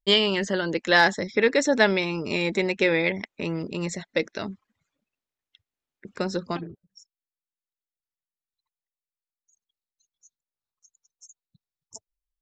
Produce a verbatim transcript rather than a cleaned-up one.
Bien en el salón de clases. Creo que eso también eh, tiene que ver en, en ese aspecto con sus con.